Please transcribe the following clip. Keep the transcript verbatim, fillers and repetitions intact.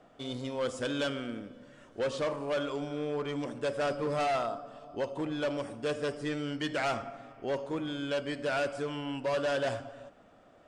عليه وسلم وشر الأمور محدثاتها وكل محدثة بدعة وكل بدعة ضلالة